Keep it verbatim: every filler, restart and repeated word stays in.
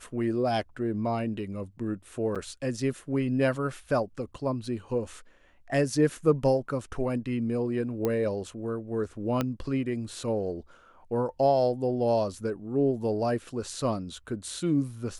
we lacked reminding of brute force, as if we never felt the clumsy hoof, as if the bulk of twenty million whales were worth one pleading soul, or all the laws that rule the lifeless suns could soothe the